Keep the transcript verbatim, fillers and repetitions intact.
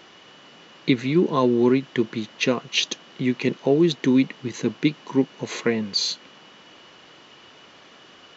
If you are worried to be judged, you can always do it with a big group of friends.